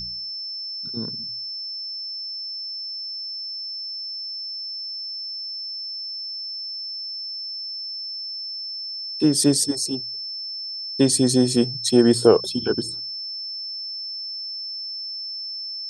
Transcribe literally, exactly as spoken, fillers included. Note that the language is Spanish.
Mm. Sí, sí, sí, sí. Sí, sí, sí, sí. Sí he visto, sí lo he visto.